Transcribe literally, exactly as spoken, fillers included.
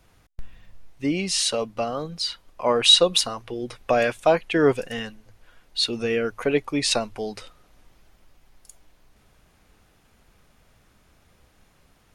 These subbands are subsampled by a factor of "n", so they are critically sampled.